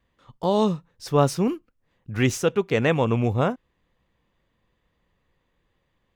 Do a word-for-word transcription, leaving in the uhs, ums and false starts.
অহ, চোৱাচোন দৃশ্যটো কেনে মনোমোহা